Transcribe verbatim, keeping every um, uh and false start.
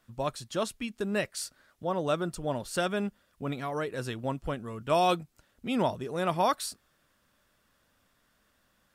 Bucks just beat the Knicks, one eleven to one oh seven, winning outright as a one-point road dog. Meanwhile, the Atlanta Hawks,